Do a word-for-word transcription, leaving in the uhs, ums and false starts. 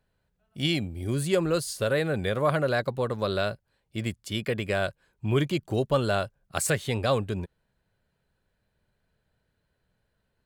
ఈ మ్యూజియంలో సరైన నిర్వహణ లేకపోవడం వల్ల ఇది చీకటిగా, మురికి కూపంలా, అసహ్యంగా ఉంటుంది.